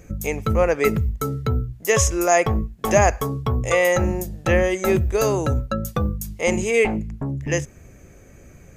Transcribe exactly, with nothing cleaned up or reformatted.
in front of it, just like that, and there you go. And here, let's